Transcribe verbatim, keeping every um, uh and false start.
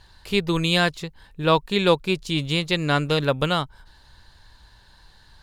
दुनिया च लौह्की-लौह्की चीजें च नंद लब्भना